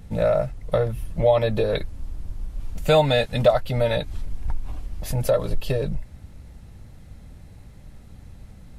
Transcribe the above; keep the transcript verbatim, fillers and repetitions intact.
Uh, I've wanted to film it and document it since I was a kid.